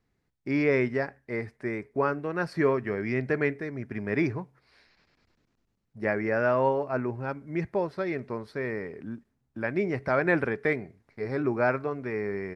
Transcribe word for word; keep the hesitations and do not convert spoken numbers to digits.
Y ella, este, cuando nació, yo evidentemente, mi primer hijo, ya había dado a luz a mi esposa y entonces l- la niña estaba en el retén, que es el lugar donde